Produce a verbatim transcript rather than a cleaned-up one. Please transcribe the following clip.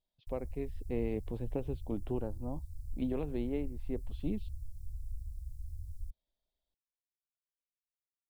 los parques, eh, pues estas esculturas, ¿no? Y yo las veía y decía, pues sí,